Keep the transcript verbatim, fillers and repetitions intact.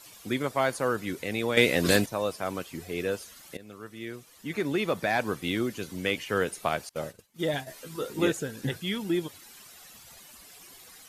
leave a five-star review anyway, and then tell us how much you hate us in the review. You can leave a bad review, just make sure it's five stars. Yeah, l- listen, yeah. if you leave a